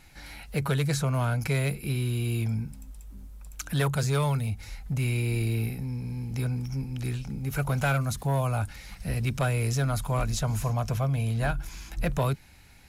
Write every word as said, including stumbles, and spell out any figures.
e quelli che sono anche i, le occasioni di, di, di, di frequentare una scuola eh, di paese, una scuola diciamo formato famiglia, e poi